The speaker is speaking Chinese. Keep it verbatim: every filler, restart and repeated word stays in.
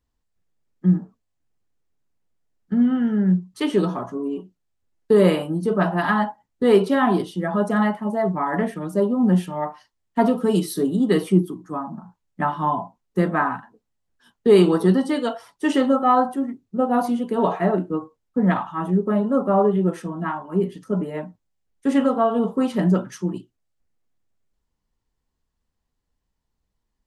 嗯嗯，这是个好主意。对，你就把它按，对，这样也是。然后将来他在玩儿的时候，在用的时候，他就可以随意的去组装了。然后，对吧？对，我觉得这个就是乐高，就是乐高，其实给我还有一个困扰哈，就是关于乐高的这个收纳，我也是特别，就是乐高这个灰尘怎么处理？